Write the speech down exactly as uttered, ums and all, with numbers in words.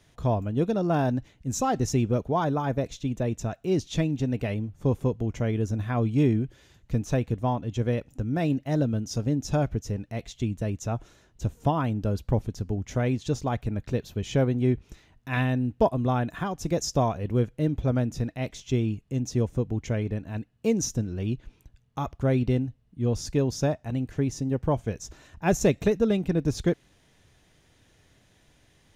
com, and you're going to learn inside this ebook why LiveXG data is changing the game for football traders and how you can take advantage of it, the main elements of interpreting X G data to find those profitable trades, just like in the clips we're showing you, and bottom line, how to get started with implementing X G into your football trading and instantly upgrading your skill set and increasing your profits. As said, click the link in the description.